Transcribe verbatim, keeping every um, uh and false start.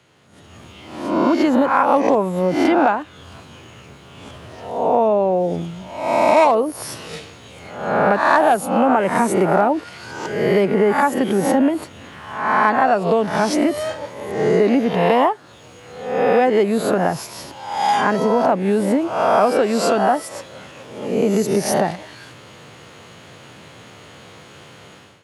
which is out of timber or walls, but others normally cast the ground. They, they cast it with cement, and others don't cast it. They leave it bare, where they use sawdust. And it's what I'm using. I also use sawdust in this pigsty.